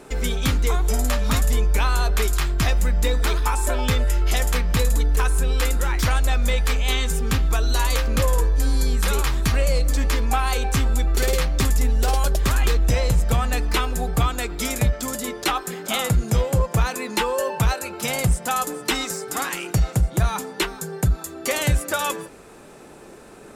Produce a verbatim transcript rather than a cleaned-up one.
Living in the hood, living garbage. Every day we hustling, every day we tussling, tryna make it ends meet, but life no easy. Pray to the mighty, we pray to the Lord. The day's gonna come, we're gonna get it to the top, and nobody, nobody can stop this. Right? Yeah, can't stop.